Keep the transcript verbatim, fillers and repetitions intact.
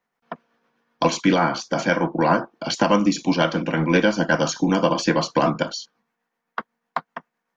Els pilars, de ferro colat, estaven disposats en rengleres a cadascuna de les seves plantes.